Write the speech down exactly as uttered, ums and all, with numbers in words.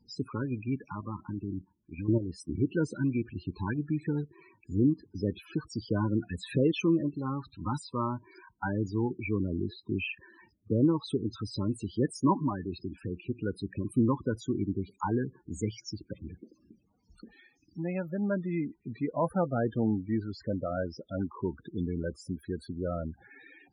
Die Frage geht aber an den Journalisten. Hitlers angebliche Tagebücher sind seit vierzig Jahren als Fälschung entlarvt. Was war also journalistisch dennoch so interessant, sich jetzt nochmal durch den Fake Hitler zu kämpfen, noch dazu eben durch alle sechzig Bände? Naja, wenn man die, die Aufarbeitung dieses Skandals anguckt in den letzten vierzig Jahren,